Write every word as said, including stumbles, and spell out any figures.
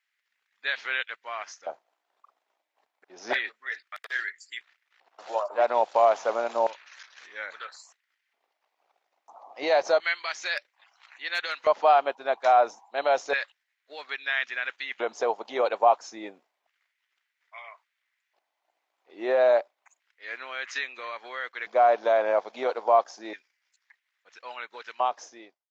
Definitely, Pastor. Is it? I know, Pastor. I don't know. Yeah. Yeah, so remember, I said, you know, don't perform it because remember, I said, COVID nineteen and the people themselves will give out the vaccine. Oh. Yeah. You know the thing, go have to work with the guideline and have to give out the vaccine. But only go to vaccine.